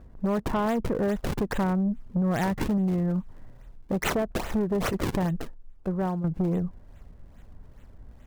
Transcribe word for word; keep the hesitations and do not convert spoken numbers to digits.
nor tie to earth to come, nor action new, except through this extent, the realm of you.